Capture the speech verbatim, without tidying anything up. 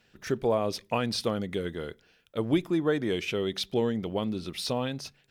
Triple R's Einstein A Go-Go, a weekly radio show exploring the wonders of science,